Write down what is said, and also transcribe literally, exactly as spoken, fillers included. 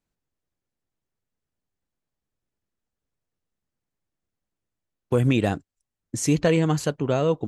Pues mira, sí estaría más saturado